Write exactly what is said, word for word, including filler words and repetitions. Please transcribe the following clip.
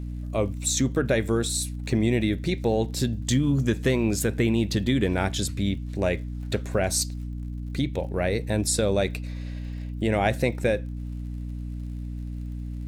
a super diverse community of people to do the things that they need to do to not just be like depressed people, right? And so like, you know, I think that